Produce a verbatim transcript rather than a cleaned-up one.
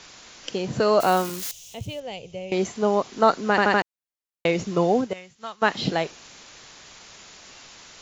Okay, so um, I feel like there is no not much. There is no. There is not much like